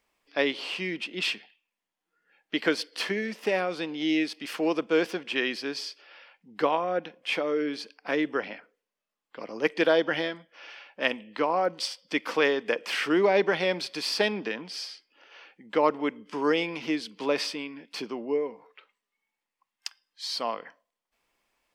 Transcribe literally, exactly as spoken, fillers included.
a huge issue. Because two thousand years before the birth of Jesus, God chose Abraham. God elected Abraham, and God declared that through Abraham's descendants, God would bring his blessing to the world. So,